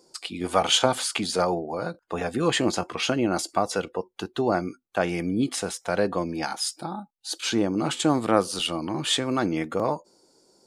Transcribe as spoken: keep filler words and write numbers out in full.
warszawski zaułek pojawiło się zaproszenie na spacer pod tytułem Tajemnice Starego Miasta. Z przyjemnością wraz z żoną się na niego